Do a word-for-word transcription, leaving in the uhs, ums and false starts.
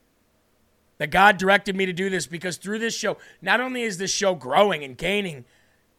That God directed me to do this because through this show, not only is this show growing and gaining